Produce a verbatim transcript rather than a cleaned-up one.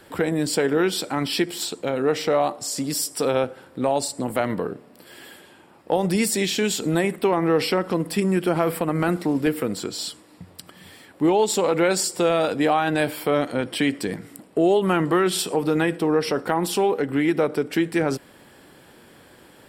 Ukrainian sailors and ships uh, Russia seized uh, last November. On these issues, NATO and Russia continue to have fundamental differences. We also addressed uh, the I N F uh, uh, treaty. All members of the NATO-Russia Council agree that the treaty has